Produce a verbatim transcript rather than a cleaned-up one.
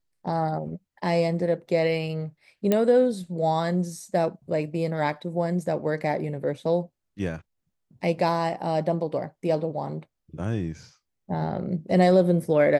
Um, I ended up getting, you know, those wands that like the interactive ones that work at Universal. Yeah. I got uh Dumbledore, the Elder Wand. Nice. Um, and I live in Florida,